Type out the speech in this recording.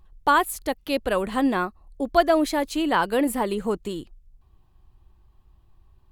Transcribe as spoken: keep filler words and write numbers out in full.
पाच टक्के प्रौढांना उपदंशाची लागण झाली होती.